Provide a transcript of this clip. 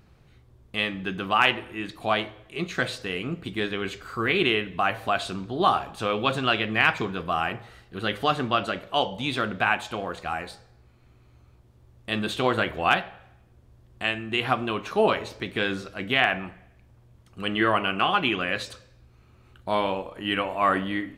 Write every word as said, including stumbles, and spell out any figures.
And the divide is quite interesting because it was created by flesh and blood. So it wasn't like a natural divide. It was like flesh and blood's like, oh, these are the bad stores, guys. And the store's like, what? And they have no choice because, again, when you're on a naughty list, or, you know, or you,